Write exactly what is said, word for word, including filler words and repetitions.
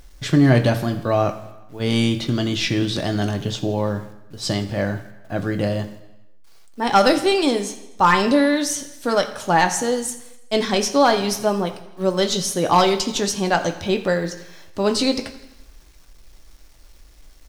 Freshman year, I definitely brought way too many shoes, and then I just wore the same pair every day. My other thing is binders for, like, classes. In high school, I used them, like, religiously. All your teachers hand out, like, papers, but once you get to